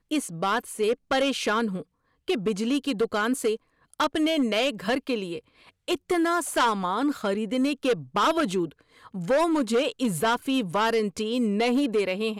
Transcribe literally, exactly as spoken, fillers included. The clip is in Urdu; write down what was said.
اس بات سے پریشان ہوں کہ بجلی کی دکان سے اپنے نئے گھر کے لیے اتنا سامان خریدنے کے باوجود وہ مجھے اضافی وارنٹی نہیں دے رہے ہیں۔